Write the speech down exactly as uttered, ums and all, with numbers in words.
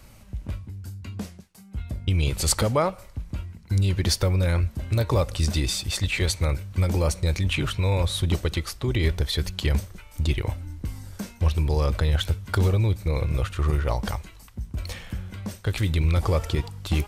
Имеется скоба непереставная. Накладки здесь, если честно, на глаз не отличишь, но судя по текстуре, это все-таки дерево. Можно было, конечно, ковырнуть, но нож чужой жалко. Как видим, накладки эти